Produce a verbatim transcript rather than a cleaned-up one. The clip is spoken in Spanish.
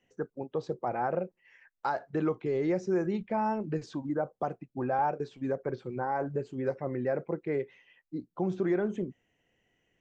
este punto separar a, de lo que ellas se dedican, de su vida particular, de su vida personal, de su vida familiar, porque y construyeron su